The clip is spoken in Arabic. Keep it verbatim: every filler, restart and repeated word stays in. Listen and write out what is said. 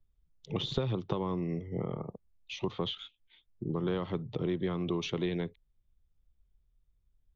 والساحل طبعا آه، مشهور فشخ. ليا واحد قريبي عنده شاليه هناك.